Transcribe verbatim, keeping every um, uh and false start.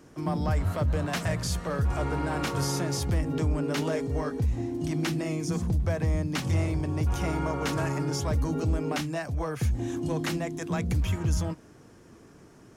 In my life, I've been an expert. Other ninety percent spent doing the legwork. Give me names of who better in the game, and they came up with nothing. It's like Googling my net worth. Well connected like computers on